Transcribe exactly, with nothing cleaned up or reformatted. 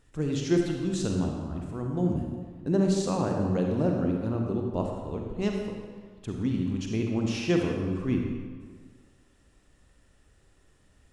Phrase drifted loose on my mind for a moment, and then I saw it in red lettering on a little buff-colored pamphlet, to read which made one shiver and creep.